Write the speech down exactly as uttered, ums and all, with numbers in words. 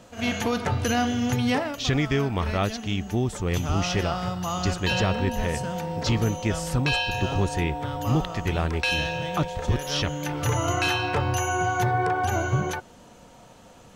शनिदेव महाराज की वो स्वयंभू शिला जिसमें जागृत है जीवन के समस्त दुखों से मुक्ति दिलाने की अद्भुत शक्ति।